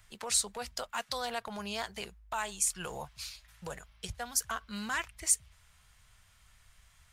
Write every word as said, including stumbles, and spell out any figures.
y por supuesto a toda la comunidad de País Lobo. Bueno, estamos a martes